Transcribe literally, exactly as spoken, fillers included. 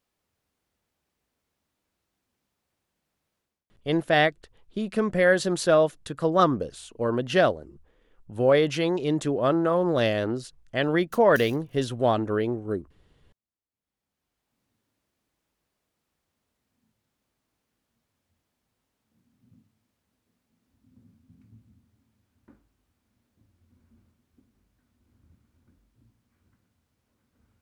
In fact, he compares himself to Columbus or Magellan, voyaging into unknown lands and recording his wandering route.